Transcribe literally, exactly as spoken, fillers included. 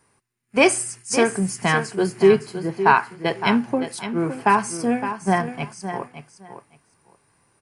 This circumstance was due to the fact that imports grew faster than exports.